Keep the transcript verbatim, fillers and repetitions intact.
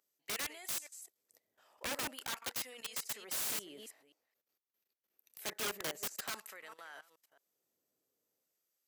bitterness, or it can be opportunities to receive forgiveness, comfort, and love.